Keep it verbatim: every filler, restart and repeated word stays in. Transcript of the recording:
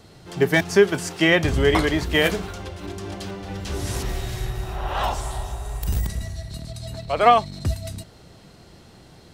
Defensive, it's scared, it's very, very scared. Padrão!